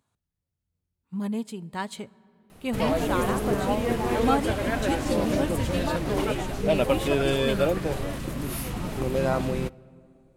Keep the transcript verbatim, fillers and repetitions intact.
મને ચિંતા છે કે હું શાળા પછી મારી ઇચ્છિત યુનિવર્સિટીમાં પ્રવેશ